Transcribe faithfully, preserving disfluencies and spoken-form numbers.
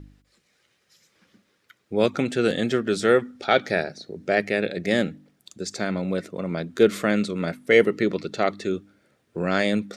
Welcome to the Injured Reserve podcast. We're back at it again. This time I'm with one of my good friends, one of my favorite people to talk to, Ryan